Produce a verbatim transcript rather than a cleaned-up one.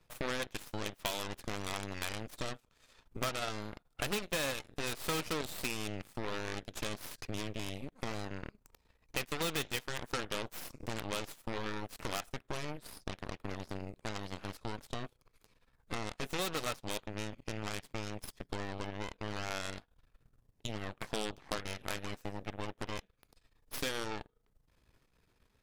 for it, just to like follow what's going on in the meta and stuff. But um, I think that the social scene for the chess community, um, it's a little bit different for adults than it was for scholastic players, like, like when I was in when I was in high school and stuff. Uh, it's a little bit less welcoming in my experience. People are a little bit more, uh, you know, cold-hearted, I guess is a good way to put it. So,